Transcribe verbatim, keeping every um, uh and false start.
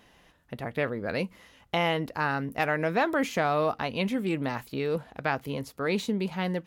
I talked to everybody. And um, at our November show, I interviewed Matthew about the inspiration behind the